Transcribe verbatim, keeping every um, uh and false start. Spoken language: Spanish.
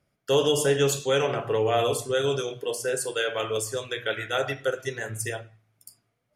Todos ellos fueron aprobados luego de un proceso de evaluación de calidad y pertinencia.